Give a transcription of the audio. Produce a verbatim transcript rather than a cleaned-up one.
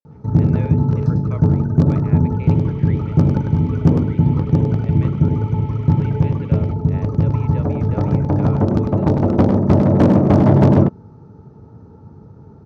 and those in recovery by advocating for treatment, support resources, and mentoring. Please visit us at w w w dot voices dot org.